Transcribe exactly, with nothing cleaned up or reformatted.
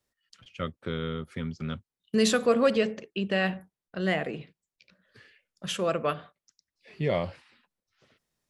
csak uh, filmzene. És akkor hogy jött ide a Larry a sorba? Ja,